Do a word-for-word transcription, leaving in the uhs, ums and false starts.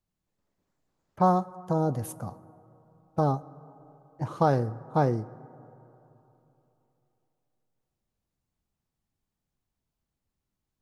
た、たですか？た、はい、はい。